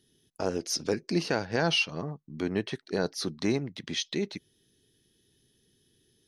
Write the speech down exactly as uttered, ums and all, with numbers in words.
Als weltlicher Herrscher benötigt er zudem die Bestätigung